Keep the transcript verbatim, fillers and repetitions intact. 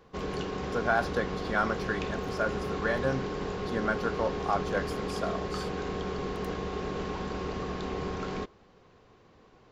Stochastic geometry emphasizes the random geometrical objects themselves.